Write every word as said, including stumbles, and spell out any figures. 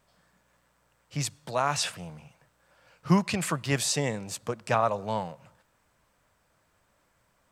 He's blaspheming. Who can forgive sins but God alone?